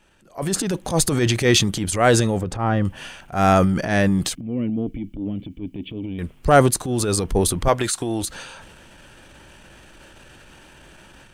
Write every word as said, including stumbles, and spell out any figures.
Obviously, the cost of education keeps rising over time, um, and more and more people want to put their children in private schools as opposed to public schools.